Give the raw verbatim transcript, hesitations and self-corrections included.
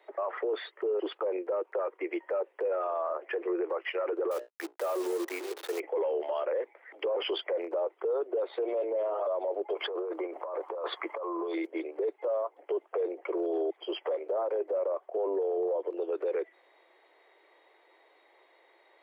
A fost suspendată activitatea centrului de vaccinare de la spitalul din Nicolau Mare, doar suspendată. De asemenea, am avut observări din partea spitalului din Beta, tot pentru suspendare, dar acolo, având în vedere